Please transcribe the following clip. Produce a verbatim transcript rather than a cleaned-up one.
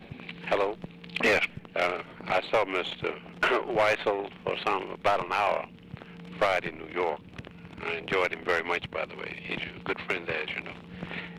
Hello? Yes. Uh, I saw Mister Weissel for some about an hour Friday in New York. I enjoyed him very much, by the way. He's a good friend there, as you know.